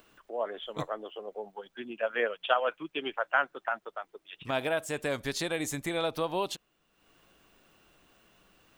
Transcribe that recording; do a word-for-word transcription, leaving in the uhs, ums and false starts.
cuore, insomma, quando sono con voi. Quindi davvero ciao a tutti e mi fa tanto tanto tanto piacere. Ma grazie a te, è un piacere risentire la tua voce.